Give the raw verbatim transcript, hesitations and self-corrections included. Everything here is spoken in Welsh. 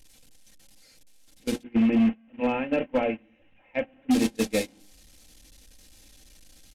Rydw i'n mynd ymlaen ar gwaith heb cymryd dyddiau.